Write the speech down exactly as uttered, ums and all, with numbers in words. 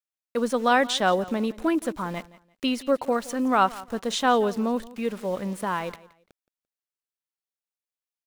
It was a large shell with many points upon it. These were coarse and rough, but the shell was most beautiful inside.